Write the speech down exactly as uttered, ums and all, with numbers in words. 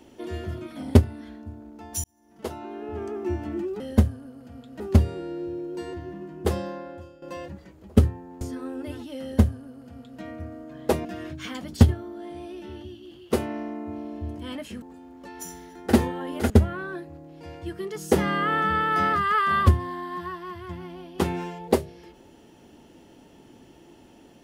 You can decide.